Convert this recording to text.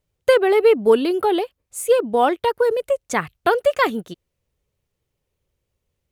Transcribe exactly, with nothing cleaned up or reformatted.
ଯେତେବେଳେ ବି ବୋଲିଂ କଲେ ସିଏ ବଲ୍‌ଟାକୁ ଏମିତି ଚାଟନ୍ତି କାହିଁକି?